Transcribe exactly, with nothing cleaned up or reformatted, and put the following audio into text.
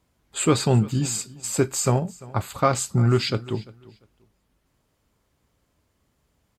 soixante-dix, sept cents à Frasnes-le-Château